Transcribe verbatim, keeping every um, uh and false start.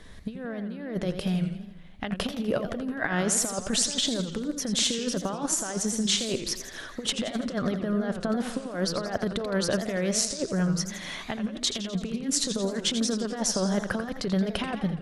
Nearer and nearer they came, and Katie, opening her eyes, saw a procession of boots and shoes of all sizes and shapes, which had evidently been left on the floors or at the doors of various staterooms, and which, in obedience to the lurchings of the vessel, had collected in the cabin.